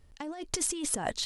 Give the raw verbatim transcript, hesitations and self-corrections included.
I like to see such.